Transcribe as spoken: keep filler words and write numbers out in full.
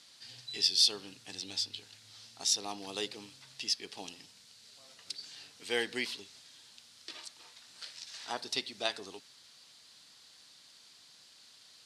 is his servant and his messenger. Assalamu alaikum, peace be upon you. Very briefly, I have to take you back a little.